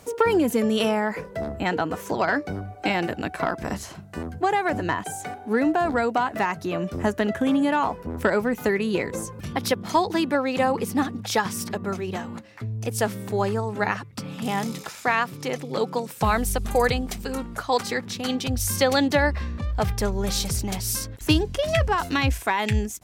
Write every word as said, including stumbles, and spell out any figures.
Spring is in the air, and on the floor, and in the carpet. Whatever the mess, Roomba Robot Vacuum has been cleaning it all for over thirty years. A Chipotle burrito is not just a burrito. It's a foil-wrapped, handcrafted, local farm-supporting, food culture-changing cylinder of deliciousness. Thinking about my friends